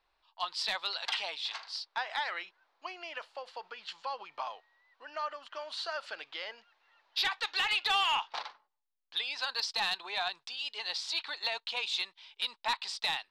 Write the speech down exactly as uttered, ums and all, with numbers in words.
on several occasions. Hey, Harry, we need a Fofo Beach volleyball. Ronaldo's gone surfing again. Shut the bloody door! Please understand we are indeed in a secret location in Pakistan.